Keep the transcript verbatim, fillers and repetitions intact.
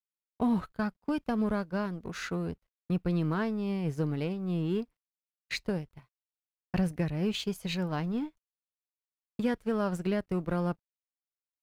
Ох, какой там ураган бушует! Непонимание, изумление и... Что это? Разгорающееся желание? Я отвела взгляд и убрала